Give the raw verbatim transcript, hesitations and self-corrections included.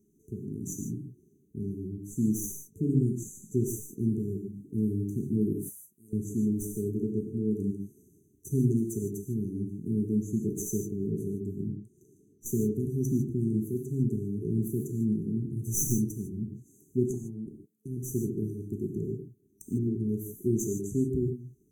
technician. Um, she's pretty much just in the um, techniques, and she needs for a little bit more than ten minutes at a time, and then she gets sick all over again. So that has me playing full-time dad and full-time mom at the same time, which I'm absolutely happy to do. My wife is a trooper.